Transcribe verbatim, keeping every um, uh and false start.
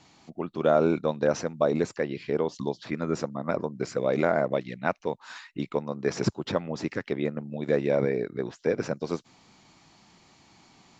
cultural donde hacen bailes callejeros los fines de semana, donde se baila vallenato y con donde se escucha música que viene muy de allá de, de ustedes. Entonces,